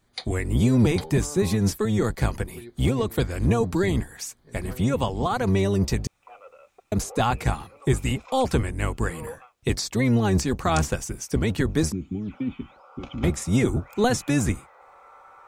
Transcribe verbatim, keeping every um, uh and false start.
When you make decisions for your company, you look for the no-brainers. And if you have a lot of mailing to do, Stamps dot com is the ultimate no-brainer. It streamlines your processes to make your business more efficient, which makes you less busy.